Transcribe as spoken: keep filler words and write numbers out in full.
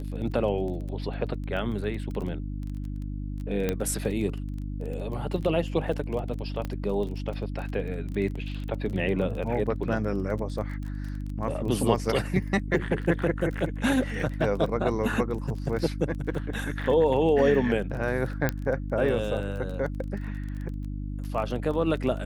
فانت لو صحتك يا عم زي سوبرمان آه، بس فقير، آه، هتفضل عايش طول حياتك لوحدك، مش هتعرف تتجوز، مش هتعرف تفتح تا- بيت، مش هتعرف تبني عيله، هو الحاجات دي كلها. باتمان اللي لعبها صح، معاه آه، فلوس بالظبط. ومسرح. يا ده الراجل الراجل خفاش. هو هو وايرون مان. ايوه ايوه صح. آه، فعشان كده بقول لك لا،